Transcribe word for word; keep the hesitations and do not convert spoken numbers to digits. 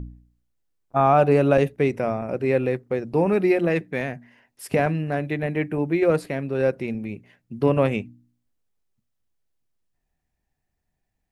हाँ real life पे ही था। रियल लाइफ पे दोनों रियल लाइफ पे हैं। स्कैम नाइनटीन नाइनटी टू भी और स्कैम दो हज़ार तीन भी, दोनों ही।